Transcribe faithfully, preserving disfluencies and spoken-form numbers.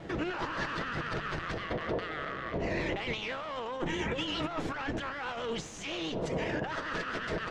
And you leave a front row seat.